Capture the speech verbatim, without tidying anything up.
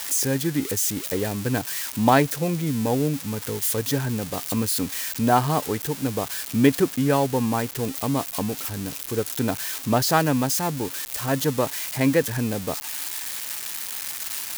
surgery ꯑꯁꯤ ꯑꯌꯥꯝꯕꯅ ꯃꯥꯏꯊꯣꯡꯒꯤ ꯃꯑꯣꯡ ꯃꯇꯧ ꯐꯖꯍꯟꯅꯕ ꯑꯃꯁꯨꯡ ꯅꯍꯥ ꯑꯣꯏꯊꯣꯛꯅꯕ ꯃꯤꯠꯊꯨꯞ ꯌꯥꯎꯕ ꯃꯥꯏꯊꯣꯡ ꯑꯃ ꯑꯃꯨꯛ ꯍꯟꯅ ꯄꯨꯔꯛꯇꯨꯅ ꯃꯁꯥꯅ ꯃꯁꯥꯕꯨ ꯊꯥꯖꯕ ꯍꯦꯟꯒꯠꯍꯟꯅꯕ